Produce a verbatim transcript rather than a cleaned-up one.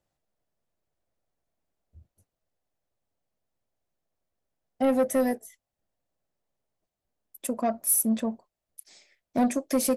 Evet, evet. Çok haklısın, çok. Yani çok teşekkür